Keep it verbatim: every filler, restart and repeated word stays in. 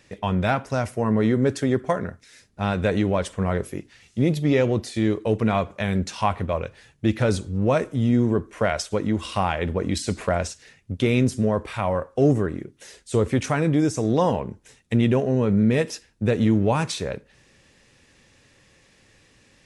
on that platform, or you admit to your partner uh, that you watch pornography. You need to be able to open up and talk about it, because what you repress, what you hide, what you suppress gains more power over you. So if you're trying to do this alone and you don't want to admit that you watch it,